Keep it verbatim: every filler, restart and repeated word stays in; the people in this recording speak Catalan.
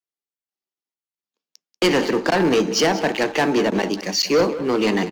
He de trucar al metge perquè el canvi de medicació no li ha anat